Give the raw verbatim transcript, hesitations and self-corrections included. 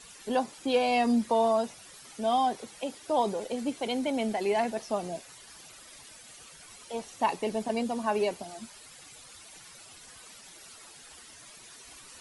los tiempos, ¿no? Es todo, es diferente mentalidad de personas. Exacto, el pensamiento más abierto, ¿no?